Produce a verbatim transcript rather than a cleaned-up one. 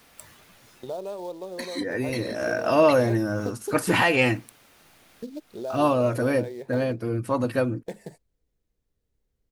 لا لا والله ولا قصدي حاجة، يعني بس اه أنا آه، يعني فاهم. افتكرت في حاجه يعني. لا لا اه لا ولا تمام أي تمام حاجة. تمام، اتفضل كمل.